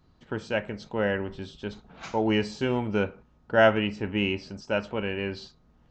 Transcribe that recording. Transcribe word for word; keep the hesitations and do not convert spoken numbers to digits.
per second squared, which is just what we assume the gravity to be, since that's what it is